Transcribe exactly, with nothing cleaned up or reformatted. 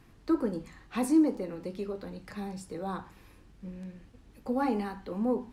特に初めての出来事に関しては、うん、怖いなと思う